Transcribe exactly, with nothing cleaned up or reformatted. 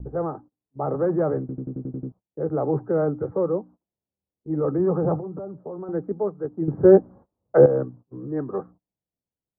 que se llama Marbella Aventura, que es la búsqueda del tesoro, y los niños que se apuntan forman equipos de quince eh, miembros.